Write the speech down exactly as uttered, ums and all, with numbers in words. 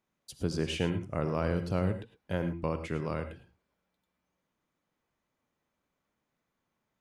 position are Lyotard and Baudrillard.